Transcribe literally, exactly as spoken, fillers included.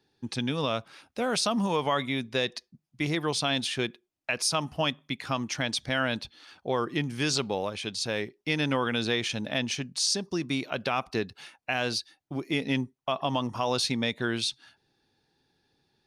Tanula, there are some who have argued that behavioral science should at some point become transparent or invisible, I should say, in an organization and should simply be adopted as in, in uh, among policymakers